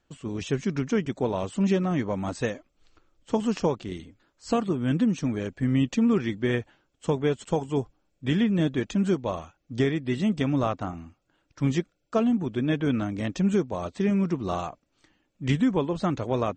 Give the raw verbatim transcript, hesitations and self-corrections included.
수 십주 줍주기 꼴라 송제낭 유바마세 속수 초기 서도 원듬 중에 비미 팀로 릭베 속배 속수 딜리네드 팀즈바 게리 대진 게물라당 중직 깔림부드 네드난 겐 팀즈바 트링우드블라 디디 볼롭산 타발라